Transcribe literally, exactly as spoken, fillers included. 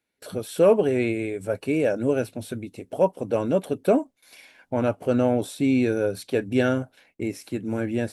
Être sobre et vaquer à nos responsabilités propres dans notre temps, en apprenant aussi, heu, ce qu'il y a de bien et ce qui est de moins bien